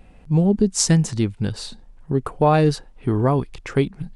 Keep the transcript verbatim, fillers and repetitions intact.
Morbid sensitiveness requires heroic treatment.